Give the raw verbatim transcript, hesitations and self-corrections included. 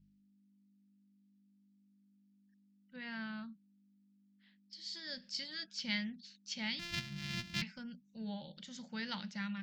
对啊，就是其实前前一和我就是回老家嘛。